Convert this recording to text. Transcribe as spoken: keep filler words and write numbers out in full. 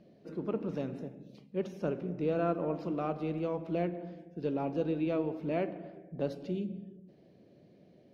इसके ऊपर प्रेजेंस है। Its surface there are also large area of flat, जो लार्जर एरिया वो फ्लैट, डस्टी